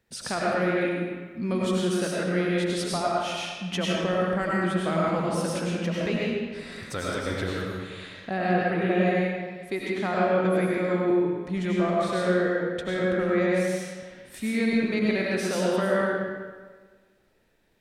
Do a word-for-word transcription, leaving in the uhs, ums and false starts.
Cadbury, most of the Citroen range, Dispatch, Jumper. Apparently there's a van called Citroen Jumpy. Sounds like a joke. Uh, Relay, Fiat Ducato, Iveco, Peugeot Boxer, Toyota Pro Ace. Few make it into silver.